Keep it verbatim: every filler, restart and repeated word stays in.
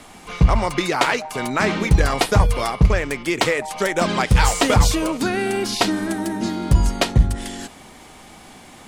I'ma be alright tonight, we down south, but I plan to get head straight up like alfalfa. Situations